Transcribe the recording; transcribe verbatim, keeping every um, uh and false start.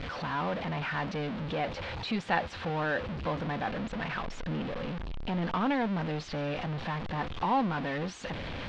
cloud, and I had to get two sets for both of my bedrooms in my house immediately. And in honor of Mother's Day and the fact that all mothers,